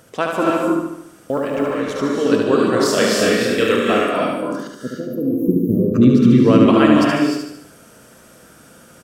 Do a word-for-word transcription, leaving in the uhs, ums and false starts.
Platform or enterprise Drupal and WordPress sites like any other platform needs to be run behind the scenes.